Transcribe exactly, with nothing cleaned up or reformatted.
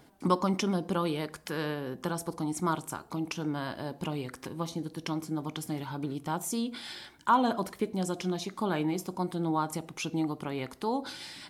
bo kończymy projekt, teraz pod koniec marca kończymy projekt właśnie dotyczący nowoczesnej rehabilitacji, ale od kwietnia zaczyna się kolejny, jest to kontynuacja poprzedniego projektu